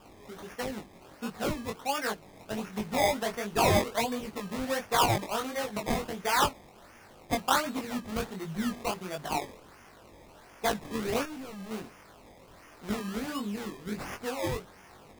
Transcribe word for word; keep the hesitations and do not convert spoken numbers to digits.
He said, he turned the corner, and he began by saying, God, only you can do this, God, I'm earning it, I'm going things out. And finally giving you permission to do something about it. God created me. Renew me. Restore